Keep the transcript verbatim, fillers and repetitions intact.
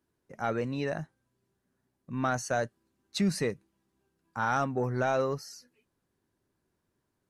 Avenida Massachusetts a ambos lados.